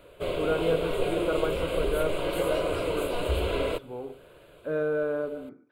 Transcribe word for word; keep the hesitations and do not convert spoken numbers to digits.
O Nani às vezes podia estar mais apagado, mas eu acho que é muito bom. Uh,